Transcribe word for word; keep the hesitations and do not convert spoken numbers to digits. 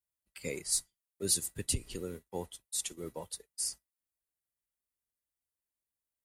case was of particular importance to robotics.